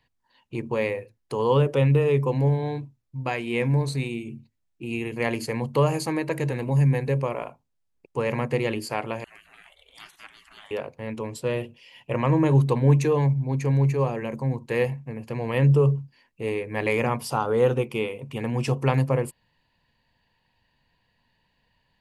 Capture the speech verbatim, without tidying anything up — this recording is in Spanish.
Y pues todo depende de cómo vayamos y, y realicemos todas esas metas que tenemos en mente para poder materializarlas. Entonces, hermano, me gustó mucho, mucho, mucho hablar con usted en este momento. Eh, me alegra saber de que tiene muchos planes para el